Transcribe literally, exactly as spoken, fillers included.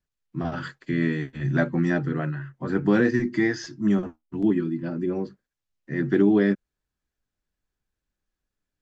más que la comida peruana. O sea, podría decir que es mi orgullo, diga- digamos. El Perú es